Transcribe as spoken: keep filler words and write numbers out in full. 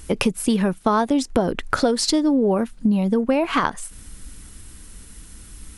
It could see her father's boat close to the wharf near the warehouse.